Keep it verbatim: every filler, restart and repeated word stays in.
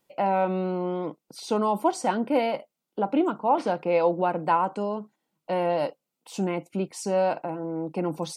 um, sono forse anche la prima cosa che ho guardato eh, su Netflix um, che non fosse